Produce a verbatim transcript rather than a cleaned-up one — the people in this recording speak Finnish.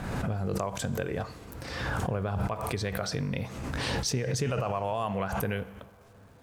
vähän tota oksentelin ja oli vähän pakki sekaisin, niin sillä tavalla on aamu lähtenyt